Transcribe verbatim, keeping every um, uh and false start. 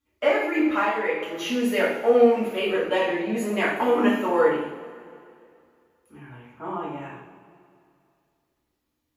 Every pirate can choose their own favorite letter using their own authority. And they're like, oh yeah.